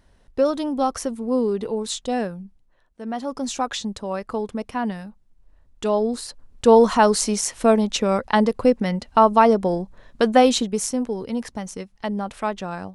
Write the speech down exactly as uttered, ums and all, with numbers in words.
Building blocks of wood or stone, the metal construction toy called Meccano. Dolls, doll houses, furniture, and equipment are valuable, but they should be simple, inexpensive, and not fragile.